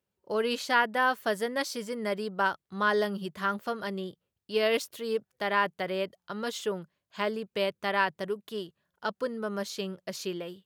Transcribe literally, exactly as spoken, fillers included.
ꯑꯣꯔꯤꯁꯥꯗ ꯐꯖꯅ ꯁꯤꯖꯤꯟꯅꯔꯤꯕ ꯃꯥꯂꯪ ꯍꯤꯊꯥꯡꯐꯝ ꯑꯅꯤ, ꯑꯦꯔꯁꯇ꯭ꯔꯤꯞ ꯇꯔꯥꯇꯔꯦꯠ ꯑꯃꯁꯨꯡ ꯍꯦꯂꯤꯄꯦꯠ ꯇꯔꯥꯇꯔꯨꯛꯀꯤ ꯑꯄꯨꯟꯕ ꯃꯁꯤꯡ ꯑꯁꯤ ꯂꯩ꯫